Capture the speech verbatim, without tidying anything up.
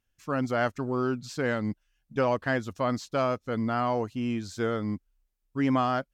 friends afterwards and did all kinds of fun stuff. And now he's in Fremont